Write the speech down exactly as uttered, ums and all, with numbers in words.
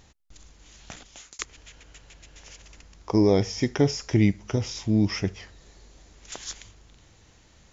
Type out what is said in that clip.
классика скрипка слушать